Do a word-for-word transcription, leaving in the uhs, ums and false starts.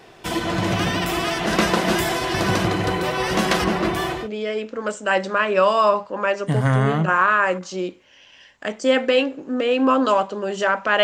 Queria ir para uma cidade maior, com mais Aham. oportunidade. Aqui é bem meio monótono, já parece